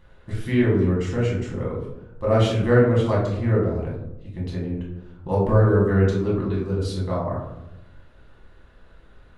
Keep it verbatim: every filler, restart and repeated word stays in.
fear with your treasure trove, but I should very much like to hear about it," he continued, while Burger very deliberately lit a cigar.